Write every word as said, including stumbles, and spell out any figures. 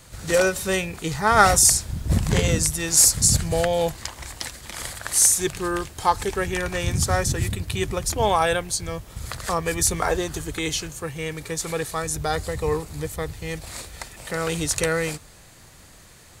The other thing it has is this small zipper pocket right here on the inside, so you can keep like small items, you know, uh, maybe some identification for him in case somebody finds the backpack or they find him. Currently he's carrying